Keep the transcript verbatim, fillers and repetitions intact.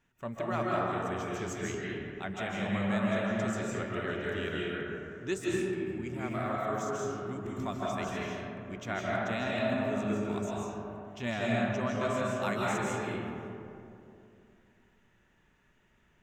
From throughout the organization's history, I'm Jamie Elmer, Artistic Director here at the theater. This week, we have our first group conversation. We chat with Jan and Elizabeth Moss. Jan joined us in Iowa City.